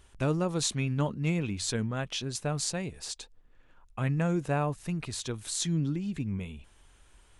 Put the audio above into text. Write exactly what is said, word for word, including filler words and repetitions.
Thou lovest me not nearly so much as thou sayest. I know thou thinkest of soon leaving me.